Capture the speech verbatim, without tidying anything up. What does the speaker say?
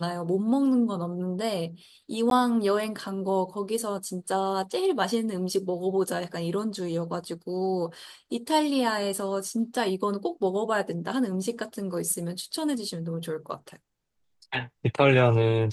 않아요. 못 먹는 건 없는데 이왕 여행 간 거 거기서 진짜 제일 맛있는 음식 먹어보자 약간 이런 주의여가지고 이탈리아에서 진짜 이거는 꼭 먹어봐야 된다 하는 음식 같은 거 있으면 추천해 주시면 너무 좋을 것 같아요. 이탈리아는